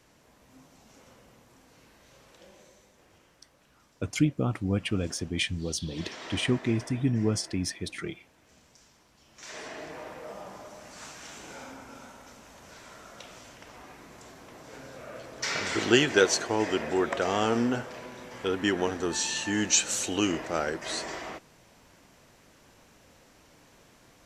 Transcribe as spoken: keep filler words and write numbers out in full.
A three-part virtual exhibition was made to showcase the university's history. I believe that's called the bourdon. That'll be one of those huge flue pipes.